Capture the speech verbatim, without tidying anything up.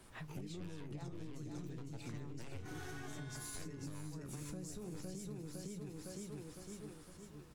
façon, façon, façon, façon.